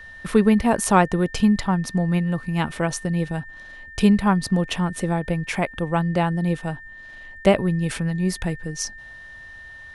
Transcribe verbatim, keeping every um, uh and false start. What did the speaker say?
If we went outside, there were ten times more men looking out for us than ever, ten times more chance of our being tracked or run down than ever. That we knew from the newspapers.